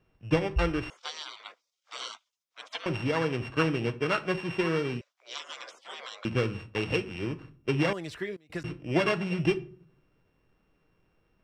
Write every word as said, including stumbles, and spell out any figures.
don't understand yelling and screaming. If they're not necessarily because they hate you, they're yelling and screaming because whatever you do.